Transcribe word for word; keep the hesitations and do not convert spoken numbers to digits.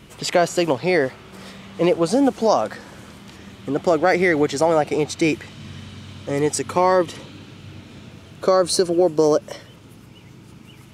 Just got a signal here, and it was in the plug. In the plug right here, which is only like an inch deep. And it's a carved, carved Civil War bullet.